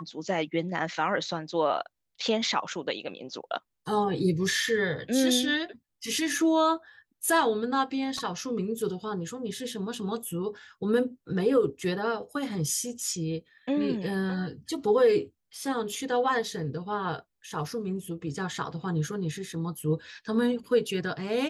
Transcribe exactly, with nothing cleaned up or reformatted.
族在云南反而算作偏少数的一个民族了。哦，也不是，其实只是说在我们那边少数民族的话，你说你是什么什么族，我们没有觉得会很稀奇，你嗯、呃、就不会像去到外省的话，少数民族比较少的话，你说你是什么族，他们会觉得哎